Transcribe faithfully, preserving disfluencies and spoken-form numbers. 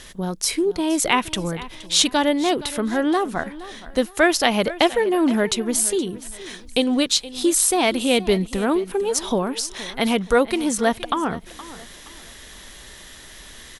Well, two days afterward, she got a note from her lover, the first I had ever known her to receive, in which he said he had been thrown from his horse and had broken his left arm.